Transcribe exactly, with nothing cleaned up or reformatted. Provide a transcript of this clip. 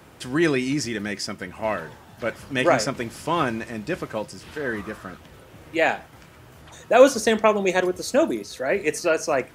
It's really easy to make something hard, but making right. something fun and difficult is very different. Yeah. That was the same problem we had with the Snow Beast, right? It's, it's like,